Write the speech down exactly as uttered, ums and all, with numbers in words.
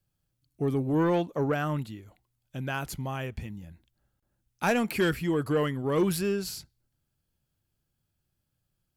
or the world around you, and that's my opinion. I don't care if you are growing roses